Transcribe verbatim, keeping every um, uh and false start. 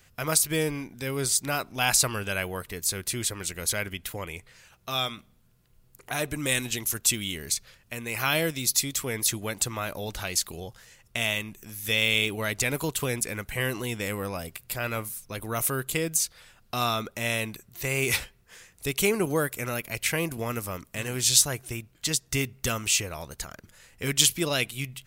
I must have been, there was not last summer that I worked it, so two summers ago, so I had to be twenty. Um, I had been managing for two years, and they hired these two twins who went to my old high school, and they were identical twins, and apparently they were like kind of like rougher kids, um, and they they came to work, and like I trained one of them, and it was just like they just did dumb shit all the time. It would just be like, you'd,